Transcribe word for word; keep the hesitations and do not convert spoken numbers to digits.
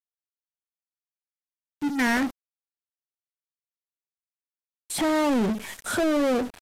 นะใช่คือ